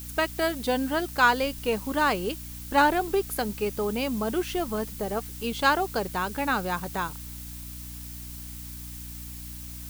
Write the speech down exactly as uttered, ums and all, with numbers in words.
Inspector general કાલે કૈહુરાએ પ્રારંભિક સંકેતોને મનુષ્યવધ તરફ ઇશારો કરતા ગણાવ્યા હતા.